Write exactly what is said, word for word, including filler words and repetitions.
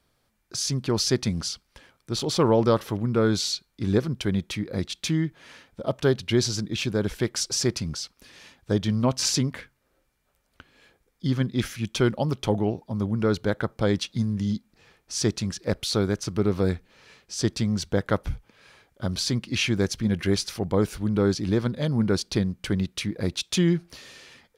sync your settings. This also rolled out for Windows eleven twenty-two H two. The update addresses an issue that affects settings. They do not sync even if you turn on the toggle on the Windows backup page in the settings app. So that's a bit of a settings backup um, sync issue that's been addressed for both Windows eleven and Windows ten twenty-two H two.